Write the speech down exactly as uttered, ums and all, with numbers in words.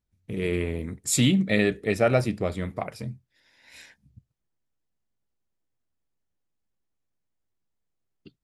Eh, sí, eh, esa es la situación, parce.